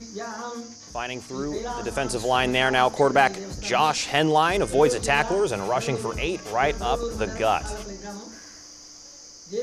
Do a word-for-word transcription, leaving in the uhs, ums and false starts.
Fighting through the defensive line there now, quarterback Josh Henline avoids the tacklers and rushing for eight right up the gut.